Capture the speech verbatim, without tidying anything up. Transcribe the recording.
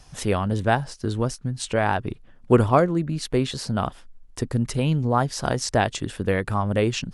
A theon as vast as Westminster Abbey would hardly be spacious enough to contain life-size statues for their accommodation.